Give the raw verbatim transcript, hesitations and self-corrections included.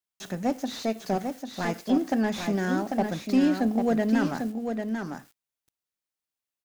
De wettersector leit internasjonaal op een tige goede namme.